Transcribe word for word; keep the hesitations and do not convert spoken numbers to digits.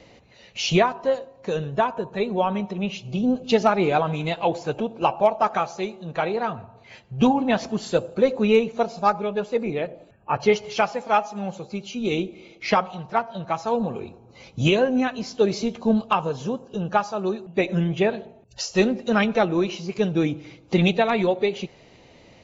Și iată că îndată trei oameni trimiși din Cezarea la mine au stătut la poarta casei în care eram. Duhul mi-a spus să plec cu ei fără să fac vreo deosebire. Acești șase frați m-au însoțit și ei și am intrat în casa omului. El mi-a istorisit cum a văzut în casa lui pe înger, stând înaintea lui și zicându-i, trimite la Iope și